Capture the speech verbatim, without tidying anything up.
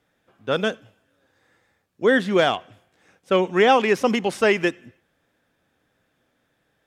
doesn't it? Wears you out. So reality is some people say that